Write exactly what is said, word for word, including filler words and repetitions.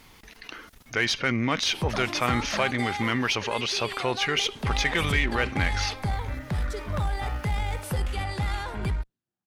They spend much of their time fighting with members of other subcultures, particularly rednecks.